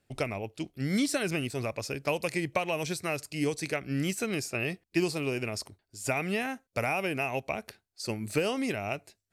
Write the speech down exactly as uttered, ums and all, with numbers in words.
Kúka na loptu, nič sa nezmení v tom zápase. Tá lopta, keby padla do šestnástky, hocika, nič sa nestane, keď dostane do jedenásku. Za mňa práve naopak som veľmi rád,